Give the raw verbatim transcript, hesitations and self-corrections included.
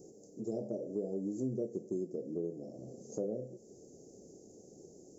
Yeah, but we are using that to pay that loan, uh, correct?